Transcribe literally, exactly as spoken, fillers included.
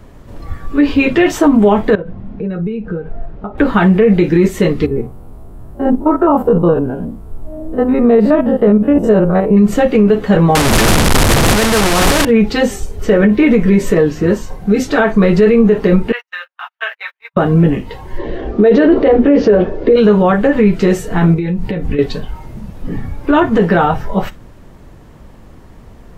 We heated some water in a beaker up to one hundred degrees centigrade. Then put off the burner. Then we measured the temperature by inserting the thermometer. When the water reaches seventy degrees Celsius, we start measuring the temperature after every one minute. Measure the temperature till the water reaches ambient temperature. Plot the graph of